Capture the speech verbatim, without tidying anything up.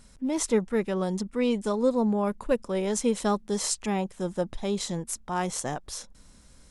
Mister Briggerland breathed a little more quickly as he felt the strength of the patient's biceps.